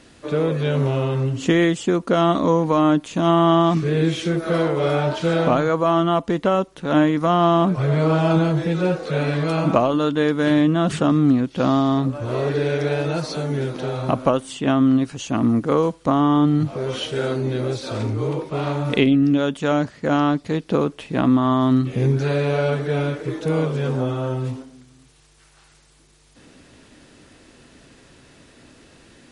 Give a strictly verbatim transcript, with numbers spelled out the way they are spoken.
Sheshuka uvacha Sheshuka uvacha Bhagavanapi tatraiva Bhagavanapi tatraiva Baladevena samyuta Baladevena samyuta Apasyam nifasham gopan Apasyam nifasham gopan Indrajahya kitotyaman Indrajahya kitotyaman